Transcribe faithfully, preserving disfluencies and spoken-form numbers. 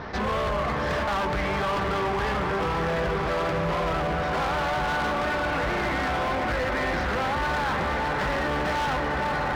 I'll be on the wind forevermore. I will leave on baby's cry.